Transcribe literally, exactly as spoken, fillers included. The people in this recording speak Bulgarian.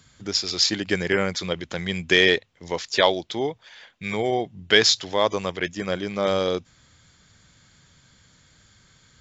да се засили генерирането на витамин D в тялото, но без това да навреди, нали, на